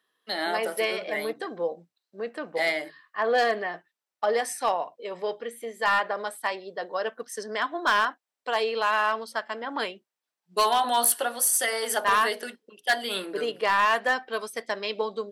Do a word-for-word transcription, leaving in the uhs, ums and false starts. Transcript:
Não, mas tá é, é muito bom, muito bom. É. Alana, olha só, eu vou precisar dar uma saída agora, porque eu preciso me arrumar para ir lá almoçar com a minha mãe. Bom almoço para vocês, aproveita tá? O dia que tá lindo. Obrigada, para você também, bom domingo.